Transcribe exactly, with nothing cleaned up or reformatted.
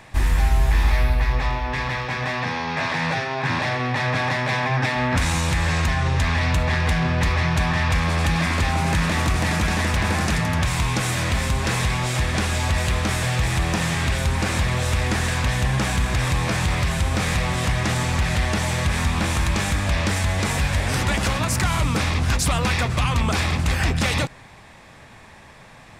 Smell like a bum. Yeah,